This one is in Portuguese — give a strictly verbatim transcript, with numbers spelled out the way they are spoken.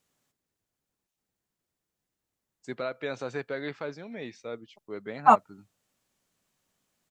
Se parar pra pensar, você pega e faz em um mês, sabe? Tipo, é bem Ó, rápido.